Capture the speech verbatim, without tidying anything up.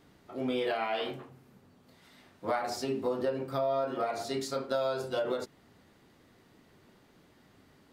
उमेर आए। वार्षिक भोजन खर्च, वार्षिक सप्तस, दर वर्ष